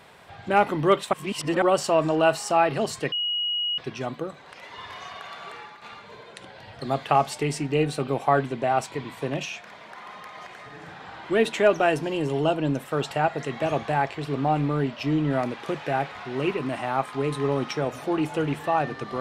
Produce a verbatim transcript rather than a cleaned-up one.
Malcolm Brooks feeds Russell on the left side. He'll stick the jumper. From up top, Stacey Davis will go hard to the basket and finish. Waves trailed by as many as eleven in the first half, but they battled back. Here's Lamond Murray Junior on the putback late in the half. Waves would only trail forty thirty-five at the break.